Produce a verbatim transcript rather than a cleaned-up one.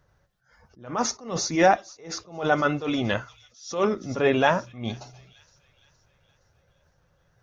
La más conocida es como la mandolina, sol, re, la, mi.